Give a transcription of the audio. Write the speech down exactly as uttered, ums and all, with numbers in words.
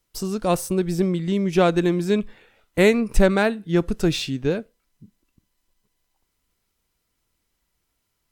bağımsızlık aslında bizim milli mücadelemizin en temel yapı taşıydı.